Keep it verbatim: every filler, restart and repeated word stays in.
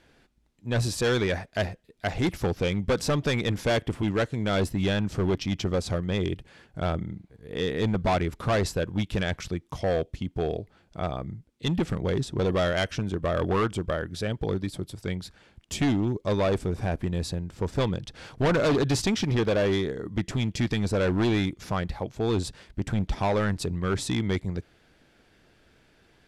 necessarily a, a, a hateful thing, but something, in fact, if we recognize the end for which each of us are made um, in the body of Christ, that we can actually call people um, in different ways, whether by our actions or by our words or by our example or these sorts of things, to a life of happiness and fulfillment. One a, a distinction here that I between two things that I really find helpful is between tolerance and mercy, making the